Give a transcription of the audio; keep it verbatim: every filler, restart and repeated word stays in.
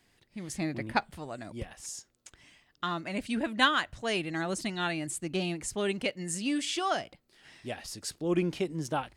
He was handed a you, cup full of nope. Yes. Um, and if you have not played in our listening audience the game Exploding Kittens, you should. Yes, exploding kittens dot